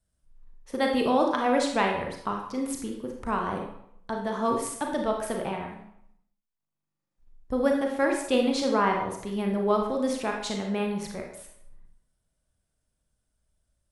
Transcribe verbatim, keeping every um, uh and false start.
so that the old Irish writers often speak with pride of the hosts of the books of Erin. But with the first Danish arrivals began the woeful destruction of manuscripts.